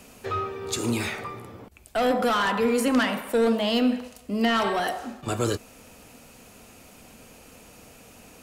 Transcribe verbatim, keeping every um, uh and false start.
Junior. Oh God, you're using my full name? Now what? My brother